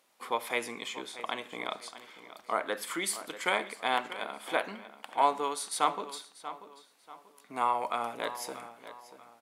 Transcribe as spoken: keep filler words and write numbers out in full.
for phasing issues or anything else. Alright, let's freeze the track and uh, flatten all those samples. Now uh, let's uh,